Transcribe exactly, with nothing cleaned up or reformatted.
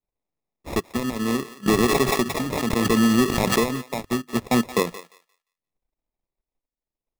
Cette même année, des rétrospectives sont organisées à Berne, Paris et Francfort.